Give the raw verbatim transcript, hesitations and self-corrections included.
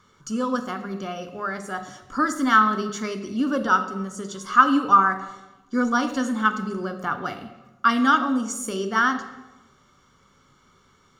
deal with every day, or as a personality trait that you've adopted, and this is just how you are, your life doesn't have to be lived that way. I not only say that